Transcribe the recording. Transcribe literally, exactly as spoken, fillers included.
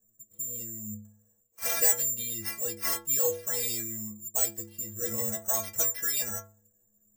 nineteen seventies, like, steel frame bike that she's ridden across country in her